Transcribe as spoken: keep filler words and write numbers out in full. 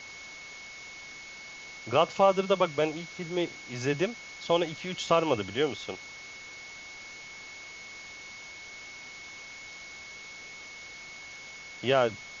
Godfather'da bak ben ilk filmi izledim. Sonra iki üç sarmadı biliyor musun? Ya